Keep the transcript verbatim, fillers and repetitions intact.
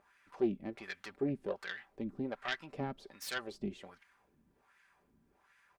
Fleet empty the debris filter, then clean the parking caps and service station with